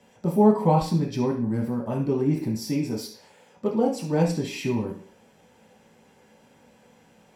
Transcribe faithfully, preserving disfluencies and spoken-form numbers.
Before crossing the Jordan River, unbelief can seize us, but let's rest assured